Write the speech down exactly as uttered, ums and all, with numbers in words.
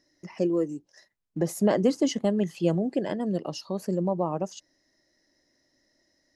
حلوة دي، بس ما قدرتش أكمّل فيها، ممكن أنا من الأشخاص اللي ما باعرفش